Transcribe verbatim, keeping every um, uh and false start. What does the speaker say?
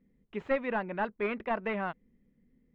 ਕਿਸੇ ਵੀ ਰੰਗ ਨਾਲ ਪੇਂਟ ਕਰਦੇ ਹਾਂ।